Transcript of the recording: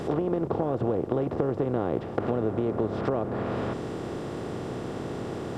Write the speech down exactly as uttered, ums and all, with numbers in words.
Lehman Causeway, late Thursday night. One of the vehicles struck